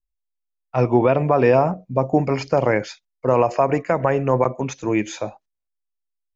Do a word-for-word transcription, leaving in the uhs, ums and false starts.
El govern balear va comprar els terrers, però la fàbrica mai no va construir-se.